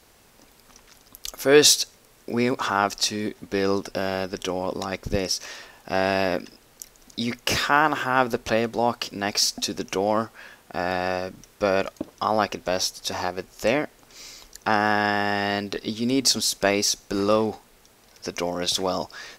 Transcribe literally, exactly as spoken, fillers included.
First we have to build uh, the door like this. Uh, you can have the player block next to the door, uh, but I like it best to have it there. And you need some space below the door as well.